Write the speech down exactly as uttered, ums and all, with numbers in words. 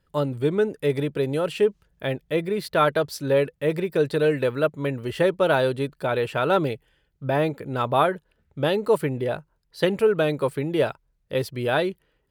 on women एग्रीप्रेन्योरशिप and agree startups lead agricultural development विषय पर आयोजित कार्यशाला में bank NABARD, bank of India, central bank of India, SBI